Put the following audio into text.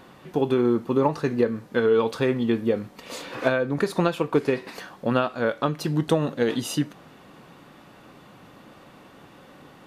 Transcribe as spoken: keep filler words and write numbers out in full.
pour de, pour de l'entrée de gamme, euh, entrée milieu de gamme. Euh, donc qu'est-ce qu'on a sur le côté? On a euh, un petit bouton euh, ici